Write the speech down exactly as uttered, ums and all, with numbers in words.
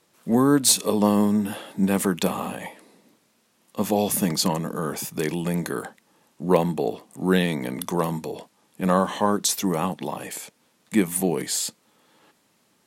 Words alone never die. Of all things on earth they linger, rumble, ring, and grumble, in our hearts throughout life, give voice.